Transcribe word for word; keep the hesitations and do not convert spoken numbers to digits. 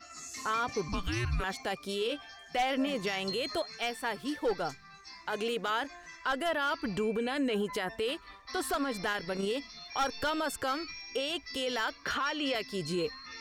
आप बगैर नाश्ता किए तैरने जाएंगे तो ऐसा ही होगा। अगली बार अगर आप डूबना नहीं चाहते तो समझदार बनिए और कम से कम एक केला खा लिया कीजिए।